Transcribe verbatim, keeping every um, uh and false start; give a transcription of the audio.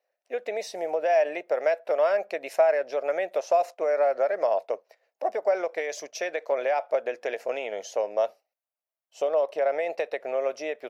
Gli ultimissimi modelli permettono anche di fare aggiornamento software da remoto, proprio quello che succede con le app del telefonino, insomma. Sono chiaramente tecnologie più